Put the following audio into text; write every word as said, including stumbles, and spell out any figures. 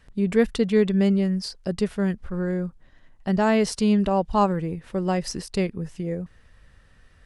You drifted your dominions, a different Peru, and I esteemed all poverty for life's estate with you.